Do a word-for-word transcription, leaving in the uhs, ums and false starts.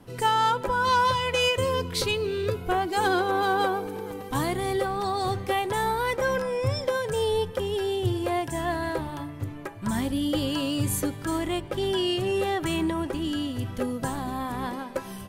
కాపాడి రక్షింపగా పరలోకనాదుండు నీకీయగా మరి యేసు కొరకీయ వెనుదీతువా